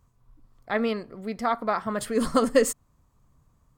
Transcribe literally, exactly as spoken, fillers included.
I mean, we talk about how much we love this